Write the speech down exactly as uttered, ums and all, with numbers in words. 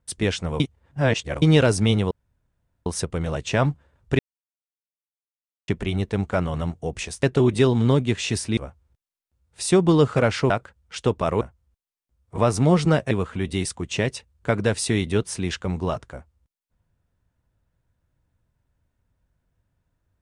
успешного и и не разменивался по мелочам, принятым каноном общества. Это удел многих счастливо. Все было хорошо так, что порой возможно эвых людей скучать, когда все идет слишком гладко.